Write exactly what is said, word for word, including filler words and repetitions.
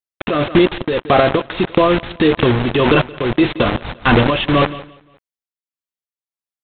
transmits the paradoxical state of geographical distance and emotional